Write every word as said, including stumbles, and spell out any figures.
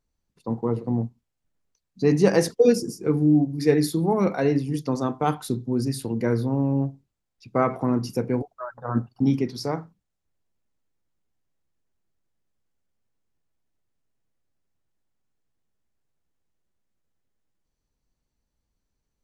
Je t'encourage vraiment. Vous allez dire, est-ce que c- vous, vous y allez souvent aller juste dans un parc, se poser sur le gazon, je sais pas, prendre un petit apéro, faire un pique-nique et tout ça?